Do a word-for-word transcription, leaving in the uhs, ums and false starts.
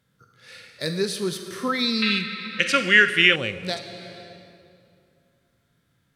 And this was pre... It's a weird feeling. That,